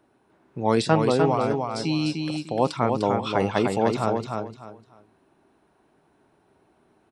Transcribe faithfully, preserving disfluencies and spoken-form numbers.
外甥女話知火炭路係喺火炭